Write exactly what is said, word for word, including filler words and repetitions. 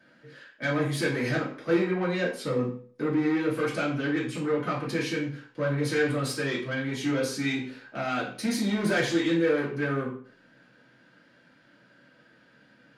And like you said, they haven't played anyone yet, so it'll be the first time they're getting some real competition, playing against Arizona State, playing against U S C. Uh, T C U is actually in their their